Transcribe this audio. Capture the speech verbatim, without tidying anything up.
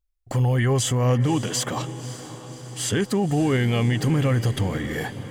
この様子はどうですか？正当防衛が認められたとはいえ